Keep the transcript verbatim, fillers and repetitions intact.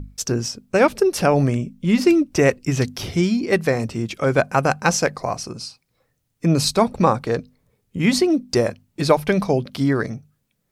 They often tell me using debt is a key advantage over other asset classes. In the stock market, using debt is often called gearing.